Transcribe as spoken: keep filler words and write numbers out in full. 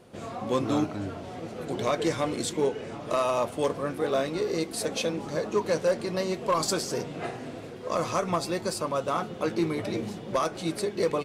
बंदूक उठा के हम इसको फोर फ्रंट पे लाएंगे। एक सेक्शन है जो कहता है कि नहीं, एक प्रोसेस से, और हर मसले का समाधान अल्टीमेटली बातचीत से टेबल